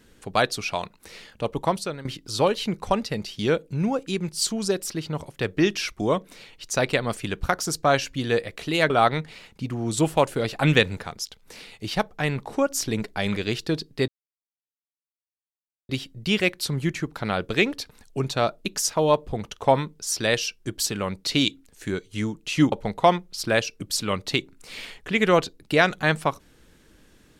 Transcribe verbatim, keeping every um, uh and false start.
vorbeizuschauen. Dort bekommst du dann nämlich solchen Content hier nur eben zusätzlich noch auf der Bildspur. Ich zeige ja immer viele Praxisbeispiele, Erklärlagen, die du sofort für euch anwenden kannst. Ich habe einen Kurzlink eingerichtet, der dich direkt zum YouTube-Kanal bringt unter xhauer.com slash yt für youtube.com slash yt. Klicke dort gern einfach